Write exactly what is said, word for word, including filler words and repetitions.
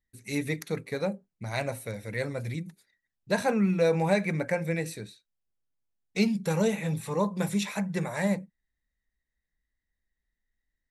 ايه فيكتور كده معانا في في ريال مدريد، دخل مهاجم مكان فينيسيوس. انت رايح انفراد، مفيش حد معاك.